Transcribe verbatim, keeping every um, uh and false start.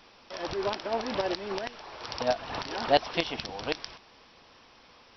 Everyone tells you about it anyway. Yeah. yeah. That's Fisher Shore, right?